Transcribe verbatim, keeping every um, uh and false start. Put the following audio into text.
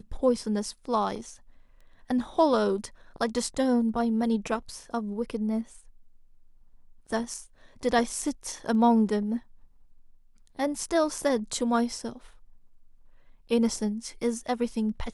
poisonous flies, and hollowed like the stone by many drops of wickedness. Thus did I sit among them, and still said to myself, Innocent is everything